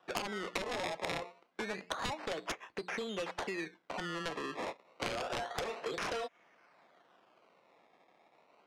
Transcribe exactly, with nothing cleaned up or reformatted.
any or even conflict between those two communities? I don't think so.